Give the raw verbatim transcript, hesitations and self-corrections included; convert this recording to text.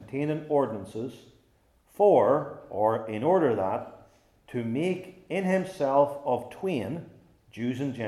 containing ordinances, for, or in order that, to make in himself of twain, Jews and Gentiles,